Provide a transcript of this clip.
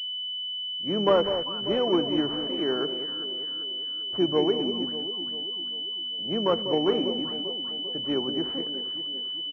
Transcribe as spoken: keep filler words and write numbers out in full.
You must deal with your fear to believe, and you must believe to deal with your fear.